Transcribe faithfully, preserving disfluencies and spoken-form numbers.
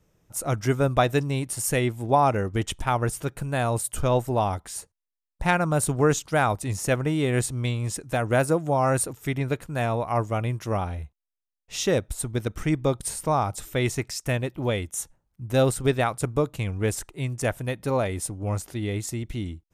are driven by the need to save water, which powers the canal's twelve locks. Panama's worst drought in seventy years means that reservoirs feeding the canal are running dry. Ships with a pre-booked slot face extended waits. Those without a booking risk indefinite delays, warns the A C P.